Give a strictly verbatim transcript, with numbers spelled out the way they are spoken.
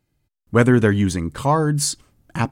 Whether they're using cards,